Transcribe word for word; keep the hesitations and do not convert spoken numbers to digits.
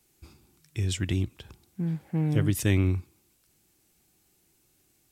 is redeemed. Mm-hmm. Everything